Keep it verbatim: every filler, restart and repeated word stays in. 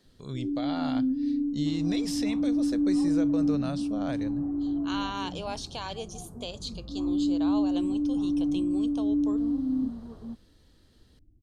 limpar, e nem sempre você precisa abandonar a sua área, né? Ah, eu acho que a área de estética aqui no geral, ela é muito rica, tem muita oportunidade.